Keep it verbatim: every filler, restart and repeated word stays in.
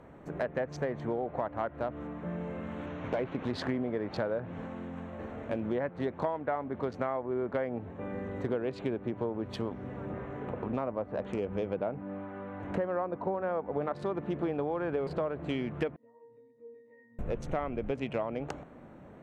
At that stage we were all quite hyped up, basically screaming at each other, and we had to calm down because now we were going to go rescue the people, which none of us actually have ever done. Came around the corner, when I saw the people in the water, they started to dip. It's time, they're busy drowning.